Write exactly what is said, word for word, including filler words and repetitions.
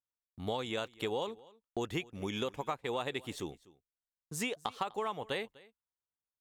মই ইয়াত কেৱল অধিক মূল্য থকা সেৱাহে দেখিছোঁ, যি আশা কৰা মতে